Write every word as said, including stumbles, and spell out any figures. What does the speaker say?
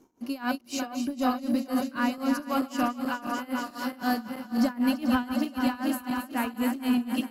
कि आप शॉक्ड हो जाओगे, बिकॉज आई ऑल्सो बहुत शॉक्ड जानने के बाद कि क्या प्राइजेस हैं।